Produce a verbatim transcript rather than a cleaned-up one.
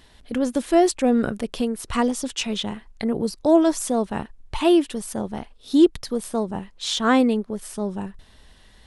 It was the first room of the king's palace of treasure, and it was all of silver, paved with silver, heaped with silver, shining with silver.